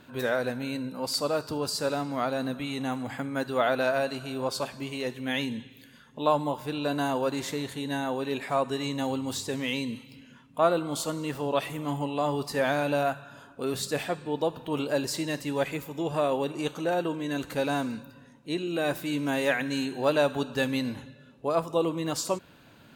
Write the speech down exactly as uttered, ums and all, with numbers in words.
بالعالمين، والصلاة والسلام على نبينا محمد وعلى آله وصحبه أجمعين. اللهم اغفر لنا ولشيخنا وللحاضرين والمستمعين. قال المصنف رحمه الله تعالى: ويستحب ضبط الألسنة وحفظها والإقلال من الكلام إلا فيما يعني ولا بد منه، وأفضل من الصمت